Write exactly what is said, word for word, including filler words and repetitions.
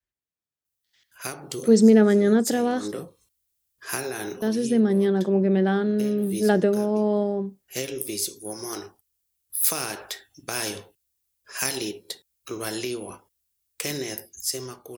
Pues mira, mañana trabajo clases de mañana, como que me dan, la tengo, Elvis Womono, Fat Bayo, Halit Lwaliwa, Kenneth Semakula.